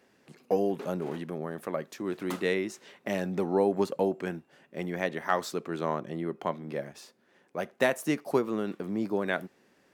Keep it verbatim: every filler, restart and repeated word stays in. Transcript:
old underwear you've been wearing for like two or three days, and the robe was open, and you had your house slippers on, and you were pumping gas. Like, that's the equivalent of me going out